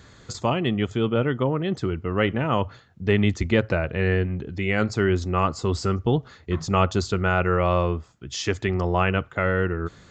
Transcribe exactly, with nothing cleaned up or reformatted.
It's fine and you'll feel better going into it. But right now, they need to get that. And the answer is not so simple. It's not just a matter of shifting the lineup card or